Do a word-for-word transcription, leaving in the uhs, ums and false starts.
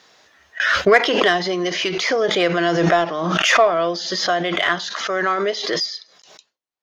Recognizing the futility of another battle, Charles decided to ask for an armistice.